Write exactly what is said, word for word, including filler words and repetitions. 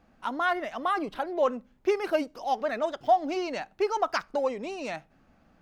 อาม่าที่ไหนอาม่าอยู่ชั้นบนพี่ไม่เคยออกไปไหนนอกจากห้องพี่เนี่ยพี่ก็มากักตัวอยู่นี่ไง